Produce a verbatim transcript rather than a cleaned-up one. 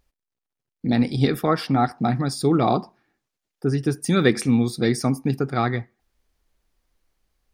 Meine Ehefrau schnarcht manchmal so laut, dass ich das Zimmer wechseln muss, weil ich sonst nicht ertrage.